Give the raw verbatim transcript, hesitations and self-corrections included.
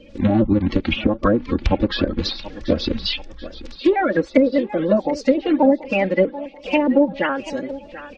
Now we're going to take a short break for public service message. Here is a statement from local station board candidate Campbell Johnson.